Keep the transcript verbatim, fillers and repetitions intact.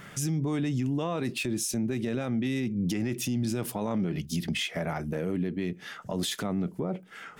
Bizim böyle yıllar içerisinde gelen bir genetiğimize falan böyle girmiş herhalde. Öyle bir alışkanlık var.